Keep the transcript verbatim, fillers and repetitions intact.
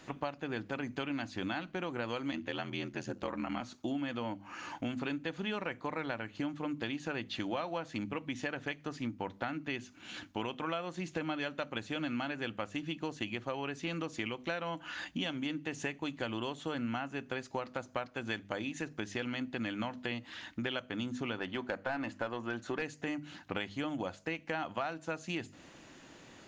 parte del territorio nacional, pero gradualmente el ambiente se torna más húmedo. Un frente frío recorre la región fronteriza de Chihuahua sin propiciar efectos importantes. Por otro lado, sistema de alta presión en mares del Pacífico sigue favoreciendo cielo claro y ambiente seco y caluroso en más de tres cuartas partes del país, especialmente en el norte de la península de Yucatán, estados del sureste, región huasteca, Balsas y estados